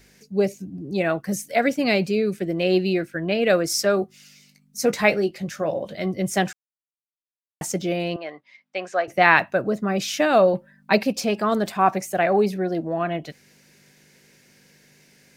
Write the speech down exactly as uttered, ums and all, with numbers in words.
with, you know, because everything I do for the Navy or for NATO is so, so tightly controlled and, and central messaging and things like that. But with my show, I could take on the topics that I always really wanted to